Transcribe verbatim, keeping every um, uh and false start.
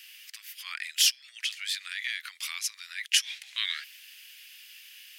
fra en sugemotor, hvis den er ikke kompressor, den er ikke turbo. Nej, nej.